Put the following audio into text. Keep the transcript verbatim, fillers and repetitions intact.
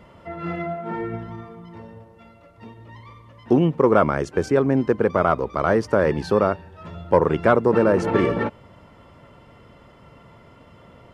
Un programa especialmente preparado para esta emisora por Ricardo de la Espriella.